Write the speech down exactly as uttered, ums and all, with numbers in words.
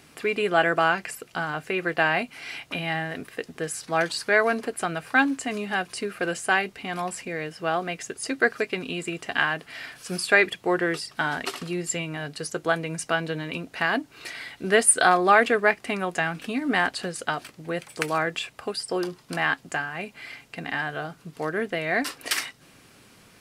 three D letterbox uh, favor die, and this large square one fits on the front, and you have two for the side panels here as well. Makes it super quick and easy to add some striped borders uh, using uh, just a blending sponge and an ink pad. This uh, larger rectangle down here matches up with the large postal matte die. You can add a border there.